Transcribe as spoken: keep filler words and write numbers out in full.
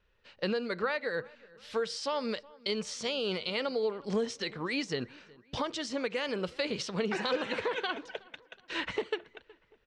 And then McGregor, for some insane animalistic reason, punches him again in the face when he's on the ground.